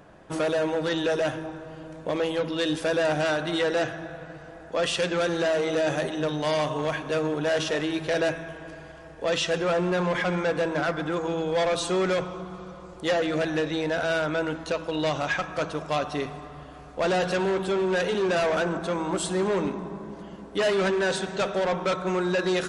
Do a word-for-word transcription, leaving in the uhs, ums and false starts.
فلا مضل له ومن يضلل فلا هادي له، وأشهد أن لا إله إلا الله وحده لا شريك له، وأشهد أن محمدًا عبده ورسوله. يا أيها الذين آمنوا اتقوا الله حق تقاته ولا تموتن إلا وأنتم مسلمون. يا أيها الناس اتقوا ربكم الذي